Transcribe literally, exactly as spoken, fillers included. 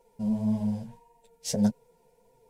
Hmm, seneng